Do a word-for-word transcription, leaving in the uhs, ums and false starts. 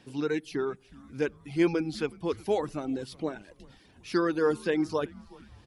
literature that humans have put forth on this planet. Sure, there are things like